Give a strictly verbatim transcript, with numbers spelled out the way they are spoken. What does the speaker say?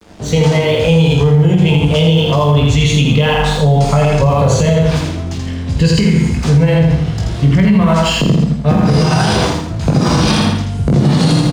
It's in there, any, removing any old existing gaps or paint, like I said. Just keep, and then you pretty much, after that,